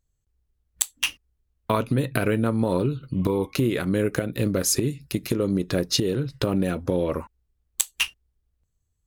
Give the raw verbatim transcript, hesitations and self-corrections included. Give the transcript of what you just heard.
Ot me Arena Mall bor ki American Embassy ki kilomita acel tone aboro.